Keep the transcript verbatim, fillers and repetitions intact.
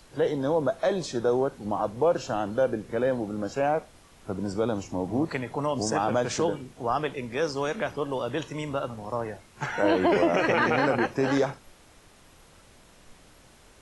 تلاقي ان هو ما قالش دوت وما عبرش عن ده بالكلام وبالمشاعر، فبالنسبه لها مش موجود. ممكن يكون هو مسافر في شغل وعامل انجاز وهو يرجع تقول له قابلت مين بقى من ورايا؟ ايوه هنا بيبتدي